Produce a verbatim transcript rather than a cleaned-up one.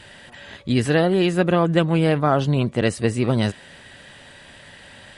Izrael je izabrao da mu je važniji interes vezivanja